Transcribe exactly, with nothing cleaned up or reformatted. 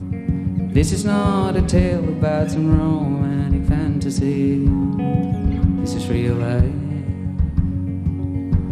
This is not a tale about some romantic fantasy. This is real life.